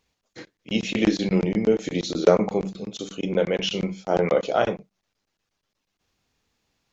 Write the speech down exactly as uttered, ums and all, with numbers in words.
Wie viele Synonyme für die Zusammenkunft unzufriedener Menschen fallen euch ein?